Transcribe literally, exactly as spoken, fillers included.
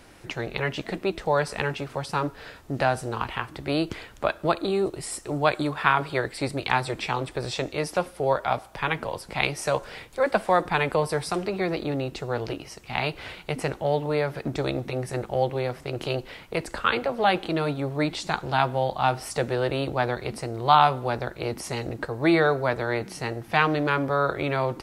Energy could be Taurus energy for some, does not have to be. But what you what you have here, excuse me, as your challenge position is the Four of Pentacles. Okay, so here with the Four of Pentacles, there's something here that you need to release. Okay, it's an old way of doing things, an old way of thinking. It's kind of like, you know, you reach that level of stability, whether it's in love, whether it's in career, whether it's in family member, you know,